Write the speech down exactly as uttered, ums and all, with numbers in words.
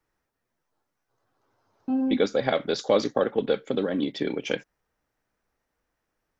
because they have this quasi-particle dip for the Ren U two, which I